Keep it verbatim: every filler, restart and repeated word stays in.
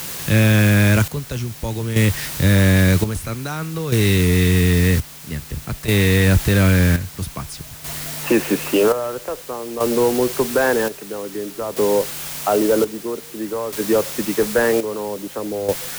Eh, raccontaci un po' come, eh, come sta andando e niente, a te, a te lo spazio. Sì, sì, sì, no, in realtà sta andando molto bene, anche abbiamo organizzato a livello di corsi, di cose, di ospiti che vengono, diciamo